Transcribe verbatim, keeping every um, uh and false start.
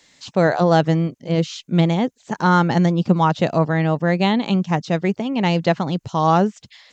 for eleven-ish minutes. Um, and then you can watch it over and over again and catch everything. And I've definitely paused